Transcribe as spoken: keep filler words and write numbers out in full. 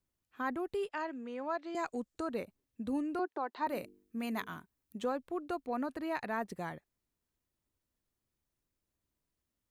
ᱦᱟᱰᱳᱴᱤ ᱟᱨ ᱢᱮᱣᱟᱨ ᱨᱮᱭᱟᱜ ᱩᱛᱛᱚᱨ ᱨᱮ ᱫᱷᱩᱱᱫᱚᱨ ᱴᱚᱴᱷᱟ ᱨᱮ ᱢᱮᱱᱟᱜᱼᱟ ᱾ ᱡᱚᱭᱯᱩᱨ ᱫᱚ ᱯᱚᱱᱚᱛ ᱨᱮᱭᱟᱜ ᱨᱟᱡᱽᱜᱟᱲ ᱾